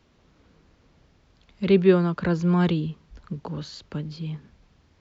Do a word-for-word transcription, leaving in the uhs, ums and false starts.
ребенок розмари господи